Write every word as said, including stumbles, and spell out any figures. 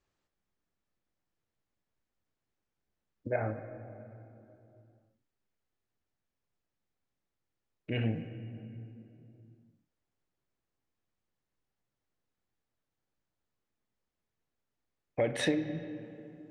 Da hora. Uhum. Pode ser.